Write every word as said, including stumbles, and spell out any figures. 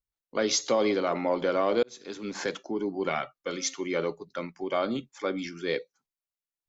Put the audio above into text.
La història de la mort d'Herodes és un fet corroborat per l'historiador contemporani Flavi Josep.